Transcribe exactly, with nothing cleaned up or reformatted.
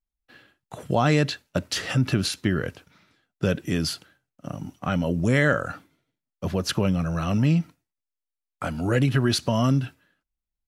quiet, attentive spirit that is, um, I'm aware of what's going on around me. I'm ready to respond.